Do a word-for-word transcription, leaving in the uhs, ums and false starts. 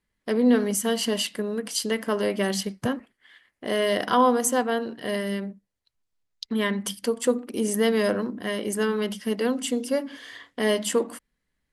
Ya bilmiyorum, insan şaşkınlık içinde kalıyor gerçekten. Ee, ama mesela ben e, yani TikTok çok izlemiyorum. Ee, izlememeye dikkat ediyorum çünkü e, çok